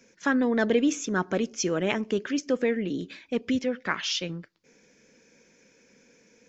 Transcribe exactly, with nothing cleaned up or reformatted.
Fanno una brevissima apparizione anche Christopher Lee e Peter Cushing.